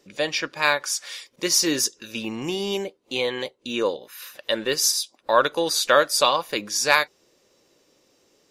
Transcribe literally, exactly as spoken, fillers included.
adventure packs. This is the Nin in Eolf, and this article starts off exactly